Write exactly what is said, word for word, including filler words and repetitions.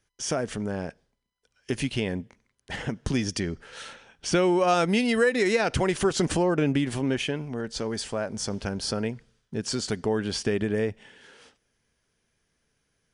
aside from that, if you can, please do. So uh, Mutiny Radio, yeah, twenty-first in Florida in beautiful Mission, where it's always flat and sometimes sunny. It's just a gorgeous day today.